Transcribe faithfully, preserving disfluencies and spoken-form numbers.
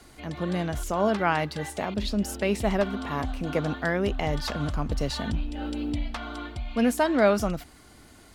and putting in a solid ride to establish some space ahead of the pack can give an early edge in the competition. When the sun rose on the